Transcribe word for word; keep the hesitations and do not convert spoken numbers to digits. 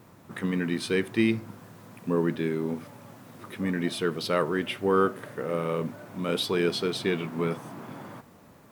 community safety, where we do community service outreach work, uh, mostly associated with